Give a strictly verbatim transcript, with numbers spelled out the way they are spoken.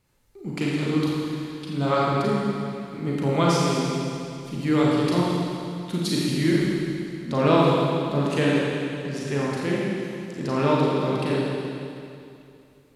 ou quelqu'un d'autre qui l'a raconté, mais pour moi c'est une figure inquiétante. Toutes ces figures, dans l'ordre dans lequel elles étaient entrées et dans l'ordre dans lequel